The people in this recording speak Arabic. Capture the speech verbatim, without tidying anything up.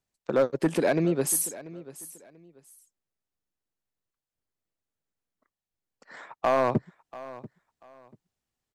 فلو تلت الانمي بس. اه